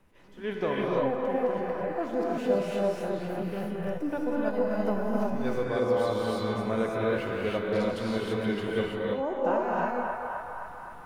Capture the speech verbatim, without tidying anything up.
Czyli w domu. Nie za bardzo, że z Maria Królewsza wybiera czynność, że przecież